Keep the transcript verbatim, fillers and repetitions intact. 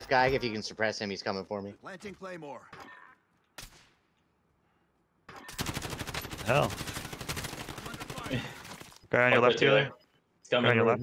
Guy, if you can suppress him, he's coming for me. Planting Claymore. Hell. Guy on your left, Taylor. Guy on your left.